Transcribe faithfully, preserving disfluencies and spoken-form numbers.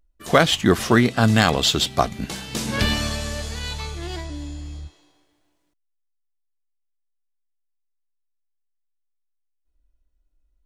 Request your free analysis button.